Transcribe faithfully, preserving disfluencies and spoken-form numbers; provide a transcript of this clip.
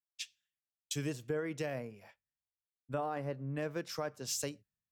To this very day, though I had never tried to sate